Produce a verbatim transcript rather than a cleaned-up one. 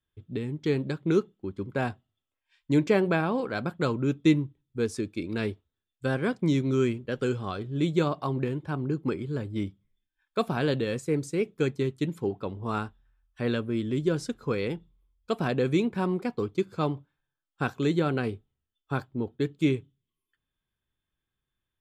đến trên đất nước của chúng ta. Những trang báo đã bắt đầu đưa tin về sự kiện này và rất nhiều người đã tự hỏi lý do ông đến thăm nước Mỹ là gì. Có phải là để xem xét cơ chế chính phủ Cộng hòa hay là vì lý do sức khỏe? Có phải để viếng thăm các tổ chức không? Hoặc lý do này, hoặc mục đích kia.